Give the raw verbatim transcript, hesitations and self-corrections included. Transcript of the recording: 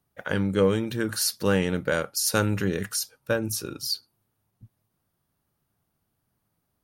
I'm going to explain about sundry expenses.